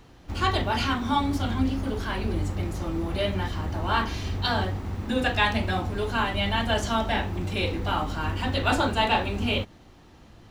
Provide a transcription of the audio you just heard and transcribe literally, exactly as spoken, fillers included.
ถ้าเกิดว่าทางห้องโซนห้องที่คุณลูกค้าอยู่เนี่ยจะเป็นโซนโมเดิร์นนะคะแต่ว่าดูจากการแต่งตัวของคุณลูกค้าเนี่ยน่าจะชอบแบบวินเทจหรือเปล่าคะถ้าเกิดว่าสนใจแบบวินเทจ